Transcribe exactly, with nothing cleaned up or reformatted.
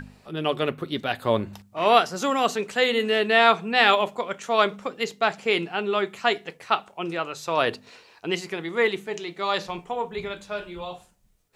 and then I'm going to put you back on. Alright, so it's all nice and clean in there now. Now I've got to try and put this back in and locate the cup on the other side. And this is going to be really fiddly, guys, so I'm probably going to turn you off.